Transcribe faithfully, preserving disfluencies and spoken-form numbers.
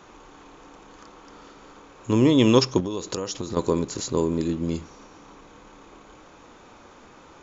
но мне немножко было страшно знакомиться с новыми людьми